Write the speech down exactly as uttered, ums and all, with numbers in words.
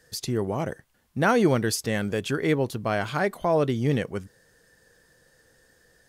to your water. Now you understand that you're able to buy a high-quality unit with